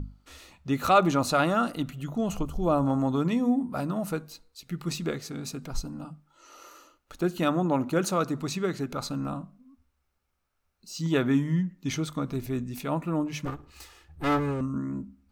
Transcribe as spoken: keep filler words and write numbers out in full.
des crabes et j'en sais rien, et puis du coup on se retrouve à un moment donné où, bah non en fait, c'est plus possible avec ce, cette personne-là. Peut-être qu'il y a un monde dans lequel ça aurait été possible avec cette personne-là, s'il y avait eu des choses qui ont été faites différentes le long du chemin. Euh,